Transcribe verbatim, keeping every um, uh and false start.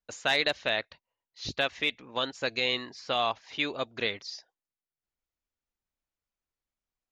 A side effect, StuffIt once again saw few upgrades.